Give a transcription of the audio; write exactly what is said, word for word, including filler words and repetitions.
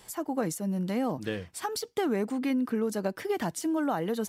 사고가 있었는데요. 네. 삼십 대 외국인 근로자가 크게 다친 걸로 알려졌습니다.